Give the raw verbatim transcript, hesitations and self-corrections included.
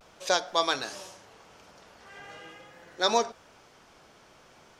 සක් පමණ. නමුත්